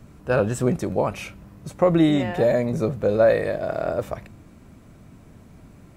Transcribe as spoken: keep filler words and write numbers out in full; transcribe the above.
that I just went to watch. It was probably yeah. Gangs of Ballet. Uh, fuck.